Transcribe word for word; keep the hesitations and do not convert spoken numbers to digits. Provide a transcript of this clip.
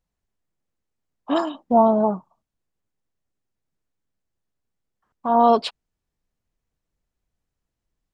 와, 아,